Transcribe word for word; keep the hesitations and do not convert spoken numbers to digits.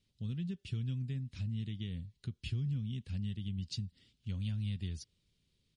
오늘은 이제 변형된 다니엘에게 그 변형이 다니엘에게 미친 영향에 대해서